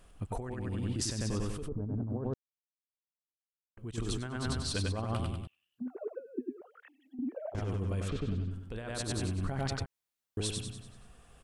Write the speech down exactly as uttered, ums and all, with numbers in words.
Accordingly, he sent both footmen and horsemen, which was mountainous and rocky, traveled by footmen, but absolutely practical horsemen.